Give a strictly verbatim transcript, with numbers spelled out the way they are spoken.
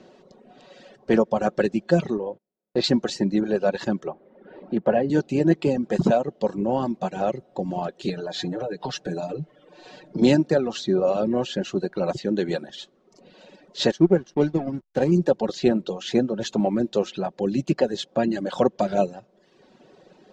Pero para predicarlo es imprescindible dar ejemplo, y para ello tiene que empezar por no amparar, como a quien la señora de Cospedal miente a los ciudadanos en su declaración de bienes. Se sube el sueldo un treinta por ciento, siendo en estos momentos la política de España mejor pagada,